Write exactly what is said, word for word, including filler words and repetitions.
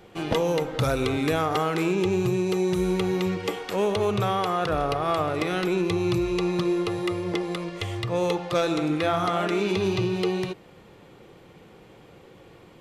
ओ Kalyani ओ Narayani ओ Kalyani.